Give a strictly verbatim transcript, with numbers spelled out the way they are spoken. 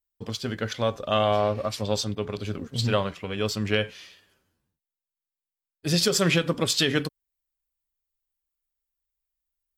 prostě vykašlat a, a smazal jsem to, protože to už prostě dál nešlo. Věděl jsem, že zjistil jsem, že to prostě, že to